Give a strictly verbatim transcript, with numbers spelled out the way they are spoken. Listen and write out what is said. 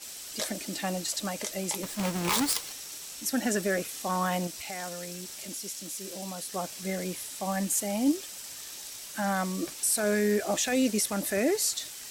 different container just to make it easier for me to use. This one has a very fine, powdery consistency, almost like very fine sand. Um, so I'll show you this one first.